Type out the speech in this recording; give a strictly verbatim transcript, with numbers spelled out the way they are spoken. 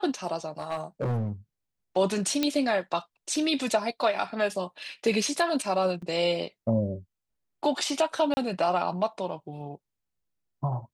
생각은 잘하잖아. 어. 뭐든 취미생활 막 취미 부자 할 거야 하면서 되게 시작은 잘하는데 어. 꼭 시작하면은 나랑 안 맞더라고. 어.